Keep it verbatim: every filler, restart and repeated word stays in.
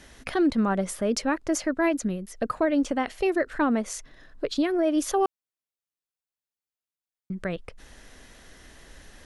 come to modestly to act as her bridesmaids, according to that favorite promise which young ladies so often break.